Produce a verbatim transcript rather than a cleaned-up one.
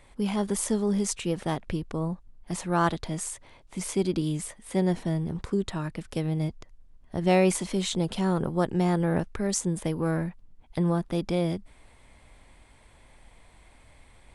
We have the civil history of that people, as Herodotus, Thucydides, Xenophon, and Plutarch have given it, a very sufficient account of what manner of persons they were and what they did.